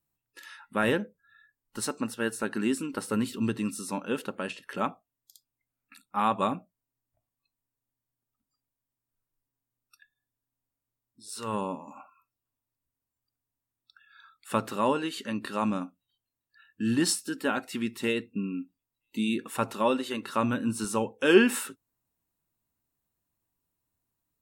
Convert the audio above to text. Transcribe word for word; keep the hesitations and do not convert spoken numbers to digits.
Weil, das hat man zwar jetzt da gelesen, dass da nicht unbedingt Saison elf dabei steht, klar. Aber, so, vertraulich Engramme. Liste der Aktivitäten, die vertraulich Engramme in Saison elf